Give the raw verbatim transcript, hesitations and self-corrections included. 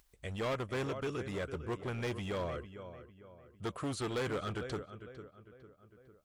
and yard availability at the Brooklyn Navy Yard. The cruiser later undertook